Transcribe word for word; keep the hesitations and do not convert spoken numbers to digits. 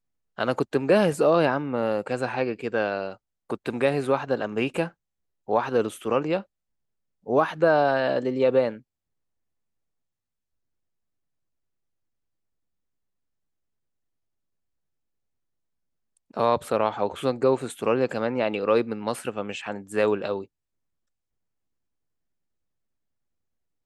انا كنت مجهز اه يا عم كذا حاجة كده. كنت مجهز واحدة لأمريكا، وواحدة لأستراليا، وواحدة لليابان. اه بصراحة، وخصوصا الجو في أستراليا كمان يعني قريب من مصر، فمش هنتزاول قوي.